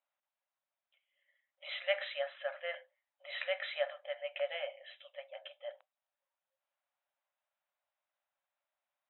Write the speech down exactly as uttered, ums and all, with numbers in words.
Dislexia zer den, dislexia dutenek ere ez dute jakiten.